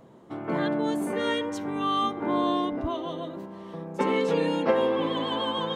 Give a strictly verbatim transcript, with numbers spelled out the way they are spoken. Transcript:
that was sent from above. Did you know